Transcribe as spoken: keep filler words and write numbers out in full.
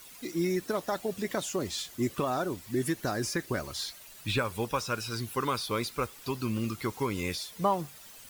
e tratar complicações. E, claro, evitar as sequelas. Já vou passar essas informações para todo mundo que eu conheço. Bom,